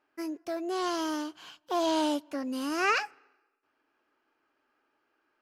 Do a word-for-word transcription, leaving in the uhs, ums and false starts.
うんとねえーとね